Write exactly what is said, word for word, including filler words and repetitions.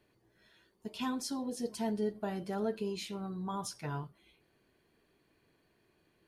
The council was attended by a delegation from Moscow.